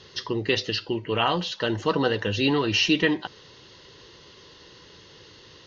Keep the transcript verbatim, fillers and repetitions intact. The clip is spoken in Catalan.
conquestes culturals que en forma de casino eixiren a